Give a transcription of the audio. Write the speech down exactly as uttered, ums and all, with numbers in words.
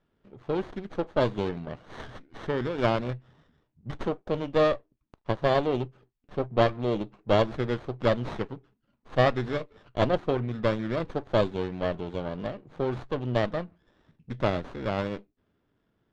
Forest gibi çok fazla oyun var. Şöyle yani birçok konuda hatalı olup, çok bug'lı olup, bazı şeyleri çok yanlış yapıp sadece ana formülden yürüyen çok fazla oyun vardı o zamanlar. Forest da bunlardan bir tanesi. Yani